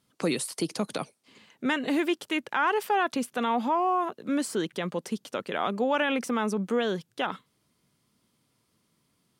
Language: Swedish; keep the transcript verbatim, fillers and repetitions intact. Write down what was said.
på just TikTok då. Men hur viktigt är det för artisterna att ha musiken på TikTok idag? Går det liksom ens att breaka?